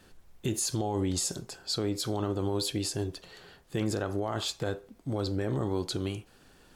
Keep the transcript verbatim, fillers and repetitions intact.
it's more recent. So it's one of the most recent things that I've watched that was memorable to me.